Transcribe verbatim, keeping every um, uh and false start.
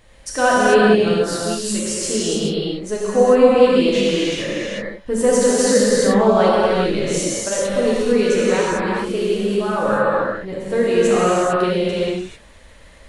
Scott Maiden, Sweet Sixteen, is a coy, babyish creature, possessed of a certain doll-like prettiness, but at twenty-three is a rapidly fading flower, and at thirty is already beginning